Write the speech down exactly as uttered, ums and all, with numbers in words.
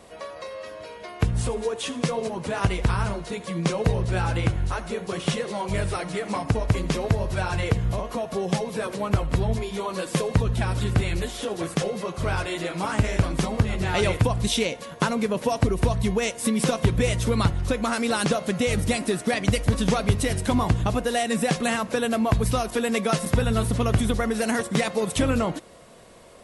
So what you know about it? I don't think you know about it. I give a shit long as I get my fucking dough about it. A couple hoes that wanna blow me on the sofa couches. Damn, this show is overcrowded. In my head, I'm zoning out. Hey yo, fuck the shit. I don't give a fuck who the fuck you with. See me stuff your bitch with my click behind me lined up for dibs. Gangsters, grab your dicks, bitches, rub your tits. Come on, I put the lead in Zeppelin. I'm filling them up with slugs, filling their guts and spilling them. So pull up two Supremes and a Hurst, the apples, killing them.